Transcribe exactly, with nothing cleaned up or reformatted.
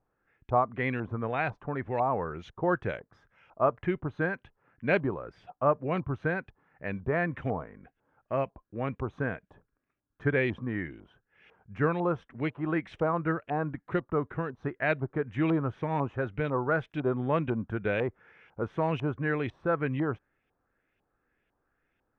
Top gainers in the last twenty-four hours, Cortex up two percent, Nebulous up one percent, and Dancoin up one percent. Today's news. Journalist, WikiLeaks founder, and cryptocurrency advocate Julian Assange has been arrested in London today. Assange's nearly seven years